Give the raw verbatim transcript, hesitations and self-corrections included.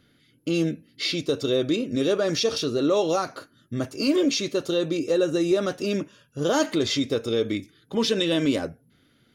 עם שיטת רבי. נראה בהמשך שזה לא רק מתאים עם שיטת רבי, אלא זה יהיה מתאים רק לשיטת רבי, כמו שנראה מיד.